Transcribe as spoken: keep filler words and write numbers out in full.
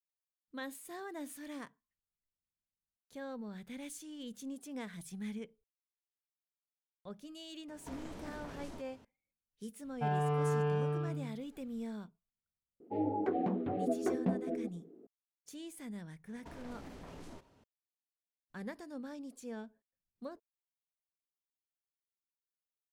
真っ青な空。今日も新しい一日が始まる。お気に入りのスニーカーを履いて、いつもより少し遠くまで歩いてみよう。日常の中に小さなワクワクを。あなたの毎日をもっと